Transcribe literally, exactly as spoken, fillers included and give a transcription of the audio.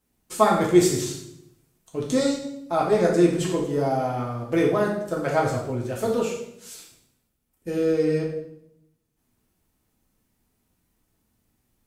Φαν επίσης, οκ. Okay. Αλλά για Jay Briscoe και για Bray Wyatt ήταν μεγάλες απώλειες για φέτος. Ε,